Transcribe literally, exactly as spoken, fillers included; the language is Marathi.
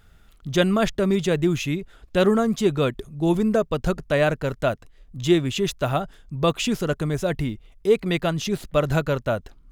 जन्माष्टमीच्या दिवशी तरुणांचे गट गोविंदा पथक तयार करतात, जे विशेषतः बक्षीस रकमेसाठी एकमेकांशी स्पर्धा करतात.